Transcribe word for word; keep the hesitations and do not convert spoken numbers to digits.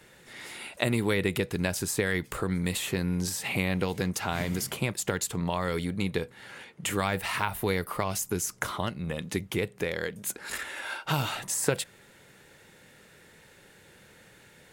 any way to get the necessary permissions handled in time. This camp starts tomorrow. You'd need to drive halfway across this continent to get there. It's, oh, it's such...